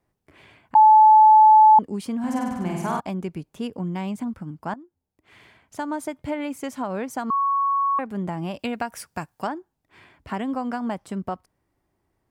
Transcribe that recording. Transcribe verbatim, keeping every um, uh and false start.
우신 화장품에서 엔드뷰티 온라인 상품권, 서머셋 팰리스 서울 서머 분당의 일 박 숙박권, 바른건강 맞춤법